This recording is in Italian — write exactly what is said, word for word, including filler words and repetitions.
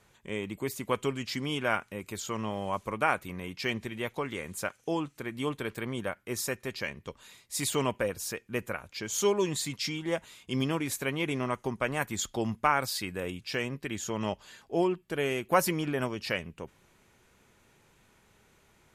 Eh, di questi quattordicimila eh, che sono approdati nei centri di accoglienza, oltre di oltre tremilasettecento si sono perse le tracce. Solo in Sicilia i minori stranieri non accompagnati scomparsi dai centri sono oltre quasi millenovecento.